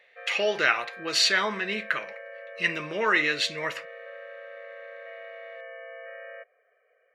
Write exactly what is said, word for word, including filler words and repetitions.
holdout was Salmeniko in the Moria's northwest.